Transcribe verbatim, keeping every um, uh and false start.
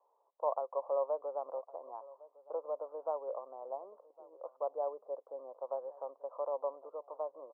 Po alkoholowego zamroczenia rozładowywały one lęk i osłabiały cierpienie towarzyszące chorobom dużo poważniejszym.